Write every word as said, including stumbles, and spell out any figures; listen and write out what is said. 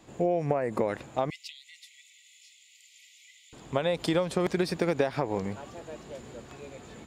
ও মাই god, আমি মানে কিরম ছবি তুলেছি তোকে দেখাবো আমি।